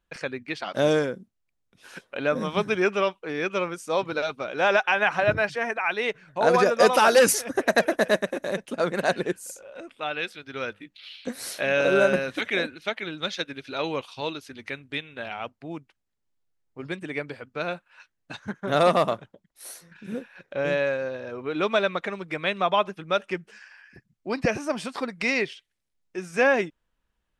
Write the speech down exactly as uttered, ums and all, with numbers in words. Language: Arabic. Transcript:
دخل الجيش عندنا. اه. لما فضل يضرب يضرب الثواب بالقفا، لا لا انا انا شاهد عليه، انا هو مش اللي اطلع ضربه. الاسم. اطلع من على الاسم. اطلع على اسمه دلوقتي. ولا انا. آه، فاكر فاكر المشهد اللي في الاول خالص اللي كان بين عبود والبنت اللي كان بيحبها. اه. آه، اللي هم لما كانوا متجمعين مع بعض في المركب، وانت اساسا مش هتدخل الجيش ازاي؟